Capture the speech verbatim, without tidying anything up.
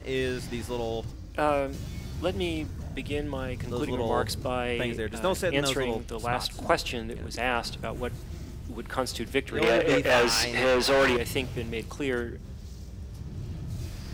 is these little... Um, let me begin my concluding remarks by there. Just don't uh, answering the last spots. question that yeah. was asked about what would constitute victory. As has already, I think, been made clear,